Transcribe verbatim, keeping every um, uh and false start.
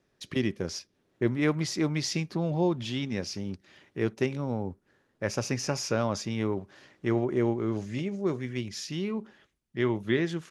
espíritas. Eu, me- eu, me, eu me sinto um Houdini, assim. Eu tenho essa sensação, assim. Eu, eu, eu, eu vivo, eu vivencio, eu vejo